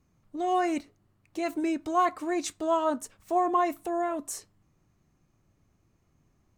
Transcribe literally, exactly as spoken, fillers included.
Lloyd, give me Black Reach Blonde for my throat.